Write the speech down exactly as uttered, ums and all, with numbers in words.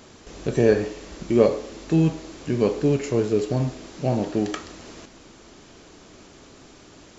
okay you got two you got two choices one one or two